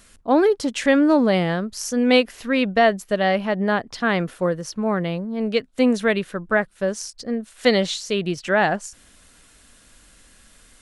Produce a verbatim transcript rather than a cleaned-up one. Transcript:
only to trim the lamps and make three beds that I had not time for this morning, and get things ready for breakfast, and finish Sadie's dress.